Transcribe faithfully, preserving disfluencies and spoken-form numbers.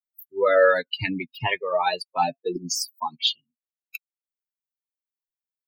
were can be categorized by business function.